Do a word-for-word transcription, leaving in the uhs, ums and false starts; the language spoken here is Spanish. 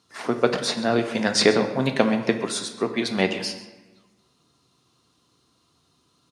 Fue patrocinado y financiado únicamente por sus propios medios.